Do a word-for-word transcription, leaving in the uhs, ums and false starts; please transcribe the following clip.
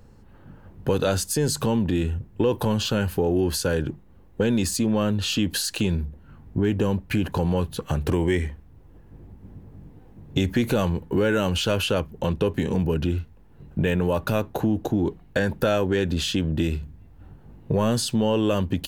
But as things come dey, luck come shine for wolf side when he see one sheep skin wey don peel comot and throway. He pick am, wear am sharp sharp on top him own body, then waka cool cool enter where the sheep dey. One small lamb pikin